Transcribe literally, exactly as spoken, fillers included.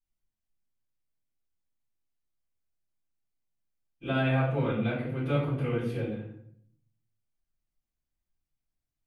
La de Japón, la que fue toda controversial.